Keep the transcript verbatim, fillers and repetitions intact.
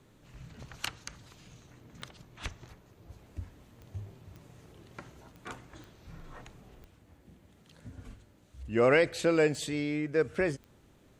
Your Excellency, the President.